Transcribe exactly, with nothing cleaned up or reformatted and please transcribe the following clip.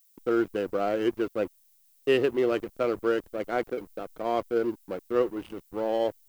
Thursday, bro. It just, like, it hit me like a ton of bricks. Like, I couldn't stop coughing. My throat was just raw.